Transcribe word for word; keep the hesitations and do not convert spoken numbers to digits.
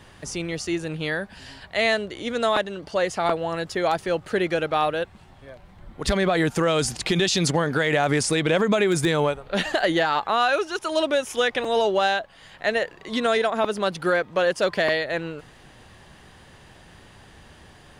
senior season here, and even though I didn't place how I wanted to, I feel pretty good about it. Yeah. Well, tell me about your throws. The conditions weren't great, obviously, but everybody was dealing with them. yeah, uh, it was just a little bit slick and a little wet, and it, you know, you don't have as much grip, but it's okay. And